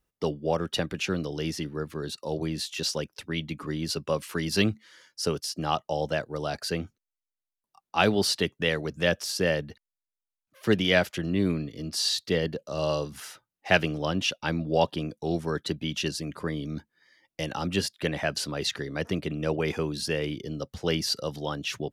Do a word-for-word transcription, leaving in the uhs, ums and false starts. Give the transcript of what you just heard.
the water temperature in the lazy river is always just like three degrees above freezing. So it's not all that relaxing. I will stick there. With that said, for the afternoon, instead of having lunch, I'm walking over to Beaches and Cream, and I'm just going to have some ice cream. I think in no way, Jose, in the place of lunch, will